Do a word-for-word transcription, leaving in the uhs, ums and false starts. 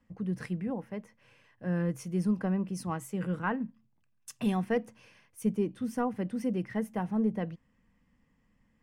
beaucoup de tribus, en fait. Euh, c'est des zones quand même qui sont assez rurales. Et en fait, c'était tout ça, en fait, tous ces décrets, c'était afin d'établir